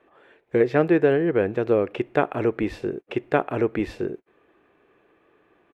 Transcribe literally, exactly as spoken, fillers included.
呃，相对的日本叫做 Kita 阿鲁比斯 ，Kita 阿鲁比斯。